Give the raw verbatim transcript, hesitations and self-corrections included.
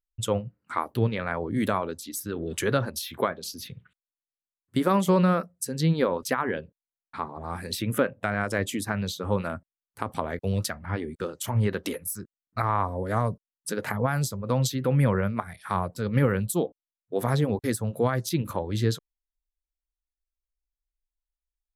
中好多年来我遇到了几次我觉得很奇怪的事情。比方说呢，曾经有家人好啦很兴奋，大家在聚餐的时候呢，他跑来跟我讲他有一个创业的点子啊，我要这个台湾什么东西都没有人买啊，这个没有人做，我发现我可以从国外进口一些什么